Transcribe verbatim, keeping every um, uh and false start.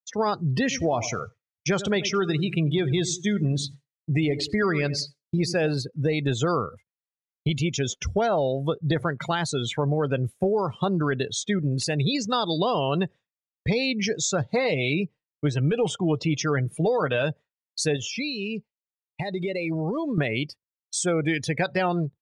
restaurant dishwasher just to make sure that he can give his students the experience he says they deserve. He teaches twelve different classes for more than four hundred students, and he's not alone. Paige Sahay, who's a middle school teacher in Florida, says she had to get a roommate so to, to cut down